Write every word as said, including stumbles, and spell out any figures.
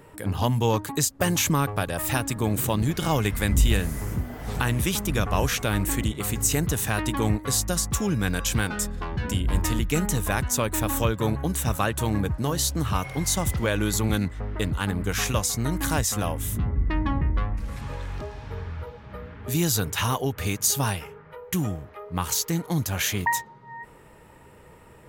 in Homburg ist Benchmark bei der Fertigung von Hydraulikventilen. Ein wichtiger Baustein für die effiziente Fertigung ist das Toolmanagement, die intelligente Werkzeugverfolgung und Verwaltung mit neuesten Hard- und Softwarelösungen in einem geschlossenen Kreislauf. Wir sind H O P zwei. Du machst den Unterschied.